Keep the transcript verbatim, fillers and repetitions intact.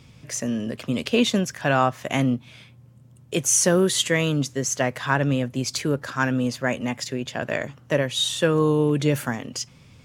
and the communications cut off. And it's so strange, this dichotomy of these two economies right next to each other that are so different.